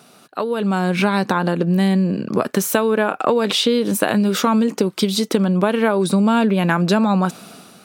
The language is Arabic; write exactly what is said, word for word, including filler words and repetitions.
أول ما رجعت على لبنان وقت الثورة أول شيء سألني شو عملت وكيف جيتي من برا وزمال يعني عم جمعوا